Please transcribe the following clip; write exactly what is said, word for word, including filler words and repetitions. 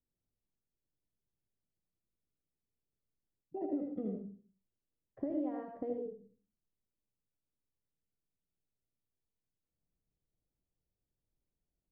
嗯嗯嗯，可以啊，可以。